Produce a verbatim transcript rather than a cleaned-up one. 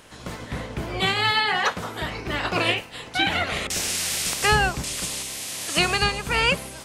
No! No. Go! Zoom in on your face.